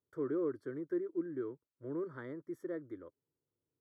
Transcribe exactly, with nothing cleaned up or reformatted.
थोड्यो अडचणी तरी उरल्यो म्हणून हांयेन तिसऱ्याक दिलो